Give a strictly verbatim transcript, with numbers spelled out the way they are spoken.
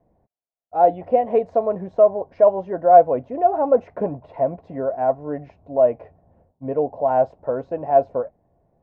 Uh, you can't hate someone who shovel, shovels your driveway. Do you know how much contempt your average, like, middle-class person has for